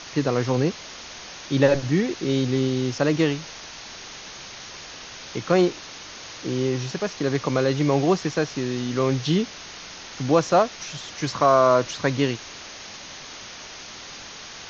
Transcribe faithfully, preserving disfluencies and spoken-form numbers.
dans la journée. Il a bu et il est... ça l'a guéri. Et quand il... Et je sais pas ce qu'il avait comme maladie, mais en gros, c'est ça. Ils l'ont dit, tu bois ça, tu, tu, seras, tu seras guéri.